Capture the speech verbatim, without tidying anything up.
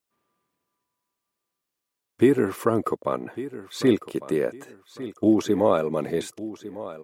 Peter Frankopan, Silkkitiet, uusi maailmanhistoria.